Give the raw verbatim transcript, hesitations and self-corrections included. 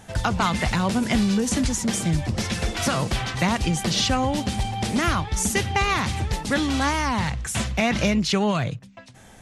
about the album and listen to some samples. So that is the show. Now sit back, relax, and enjoy.